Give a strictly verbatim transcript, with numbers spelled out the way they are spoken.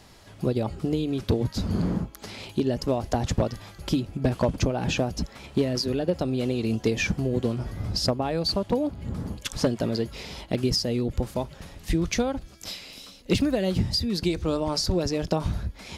vagy a némítót, illetve a touchpad ki bekapcsolását jelző ledet, amilyen érintés módon szabályozható. Szerintem ez egy egészen jó pofa feature. És mivel egy szűzgépről van szó, ezért a